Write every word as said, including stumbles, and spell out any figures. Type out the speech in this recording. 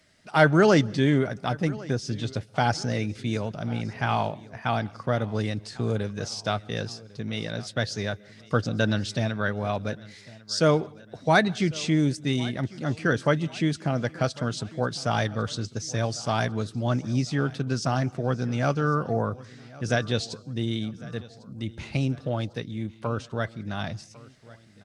I really do. I, I think this is just a fascinating field. I mean, how how incredibly intuitive this stuff is to me, and especially a person that doesn't understand it very well. But so, why did you choose the? I'm I'm curious. Why did you choose kind of the customer support side versus the sales side? Was one easier to design for than the other, or is that just the the, the pain point that you first recognized?